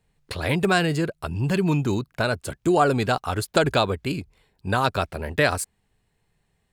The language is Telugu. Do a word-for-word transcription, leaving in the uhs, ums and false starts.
క్లయింట్ మేనేజర్ అందరి ముందు తన జట్టువాళ్ళ మీద అరుస్తాడు కాబట్టి నాకతనంటే అసహ్యం.